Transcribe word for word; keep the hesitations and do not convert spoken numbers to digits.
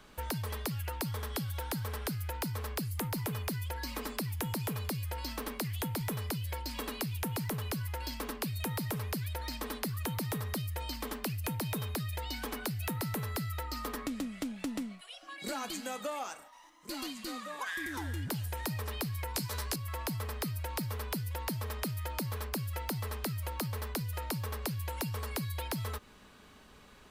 Rajnagar